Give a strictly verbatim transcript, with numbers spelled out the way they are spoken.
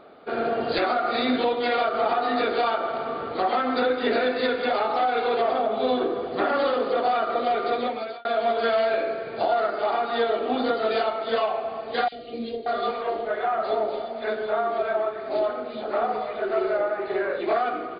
जहाँ तीन सौ तेरह सहाबी के साथ कमांडर की हैसियत से आता है तो जहाँ हुजूर मोहम्मद मुस्तफा सल्लल्लाहु अलैहि वसल्लम अमल में आए और सहाबी रसूल से दरियाफ्त किया क्या तैयार हो इस्लाम वाली फौज ईमान